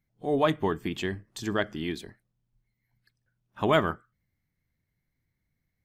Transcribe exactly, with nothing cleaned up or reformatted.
or whiteboard feature to direct the user. However,